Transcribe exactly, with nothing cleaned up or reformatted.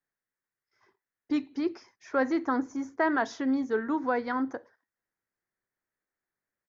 Pik-Pik choisit un système à chemise louvoyante.